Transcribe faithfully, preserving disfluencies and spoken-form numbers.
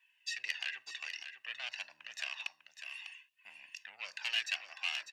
心里还是不妥，不知道他能不能讲好。嗯，如果他来讲的话，